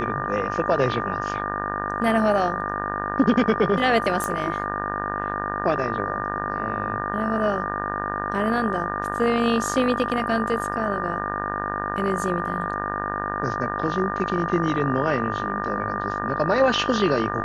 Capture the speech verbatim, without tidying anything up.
ってるんで、そこは大丈夫なんですよ。なるほど。調べてますね。そこは大丈夫なんですよね。なるほど。あれなんだ。普通に趣味的な感じで使うのが エヌジー みたいな。そうですね。個人的に手に入れるのが エヌジー みたいな感じですね。なんか前は所持が違法